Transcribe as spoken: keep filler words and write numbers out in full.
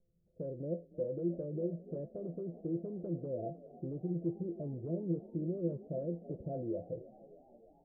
Sir मैं पैदल पैदल चौपड़ से स्टेशन तक गया, लेकिन किसी अनजान व्यक्ति ने वह शायद उठा लिया है।